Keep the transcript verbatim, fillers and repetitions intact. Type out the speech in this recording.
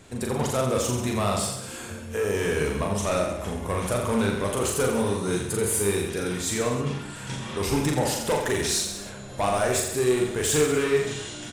¿Cómo están las últimas? Eh, vamos a conectar con el plató externo de trece Televisión. Los últimos toques para este pesebre